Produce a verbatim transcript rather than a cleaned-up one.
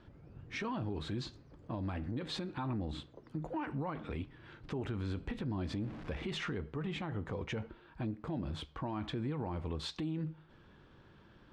Shire horses are magnificent animals and quite rightly thought of as epitomising the history of British agriculture and commerce prior to the arrival of steam,